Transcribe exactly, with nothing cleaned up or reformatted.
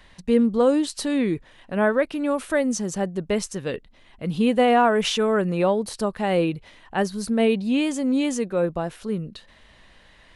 There's been blows too, and I reckon your friends has had the best of it, and here they are ashore in the old stockade, as was made years and years ago by Flint.